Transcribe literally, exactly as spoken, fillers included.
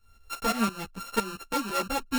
standing at the same figure, but